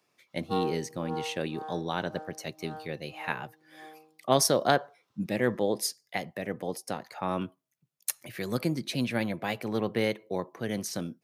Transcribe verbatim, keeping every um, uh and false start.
and he is going to show you a lot of the protective gear they have. Also up, Better Bolts at better bolts dot com. If you're looking to change around your bike a little bit or put in some